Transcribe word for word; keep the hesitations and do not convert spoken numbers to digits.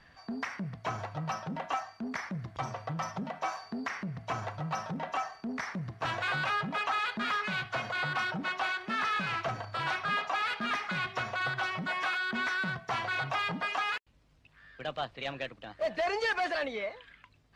விடப்பா தெரியாம கேட்டுட்டான். தெரிஞ்சே பேசுறா நீ.